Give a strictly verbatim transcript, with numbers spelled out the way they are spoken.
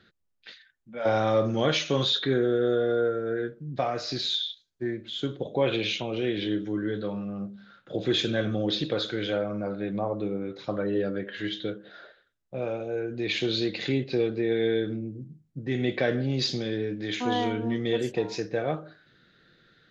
Bah, moi, je pense que bah, c'est c'est ce pourquoi j'ai changé et j'ai évolué dans, professionnellement aussi parce que j'en avais marre de travailler avec juste euh, des choses écrites, des, des mécanismes et des choses Ouais, ouais, je numériques, vois. et cetera.